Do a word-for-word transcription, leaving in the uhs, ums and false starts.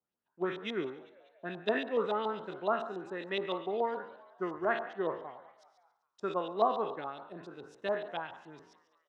with you, and then goes on to bless them and say, may the Lord direct your hearts to the love of God and to the steadfastness